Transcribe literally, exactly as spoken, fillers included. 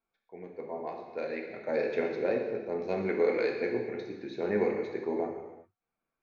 kummutab oma asutajaliikme Kaya Jonesi väited, et ansambli kujul oli tegu prostitutsioonivõrgustikuga.